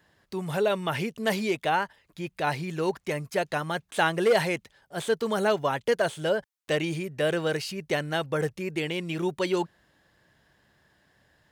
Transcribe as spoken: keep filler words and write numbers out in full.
तुम्हाला माहीत नाहीये का की काही लोक त्यांच्या कामात चांगले आहेत असं तुम्हाला वाटत असलं तरीही दरवर्षी त्यांना बढती देणे निरुपयोगी